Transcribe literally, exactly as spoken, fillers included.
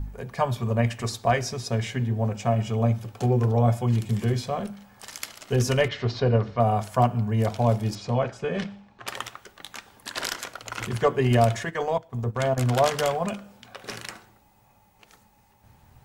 it comes with an extra spacer, so should you want to change the length of pull of the rifle, you can do so. There's an extra set of uh, front and rear high-vis sights there. You've got the uh, trigger lock with the Browning logo on it.